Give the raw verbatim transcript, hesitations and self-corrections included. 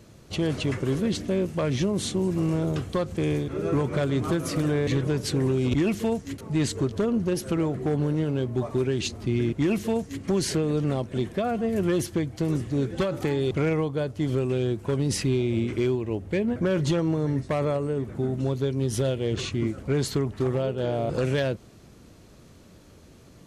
Ceea ce privește ajunsul în toate localitățile județului Ilfov, discutăm despre o comuniune București-Ilfov pusă în aplicare, respectând toate prerogativele Comisiei Europene. Mergem în paralel cu modernizarea și restructurarea R E A.